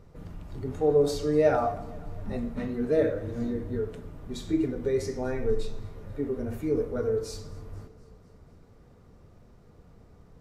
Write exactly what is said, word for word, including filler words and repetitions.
You can pull those three out, and, and you're there. You know, you're, you're, you're speaking the basic language. People are going to feel it, whether it's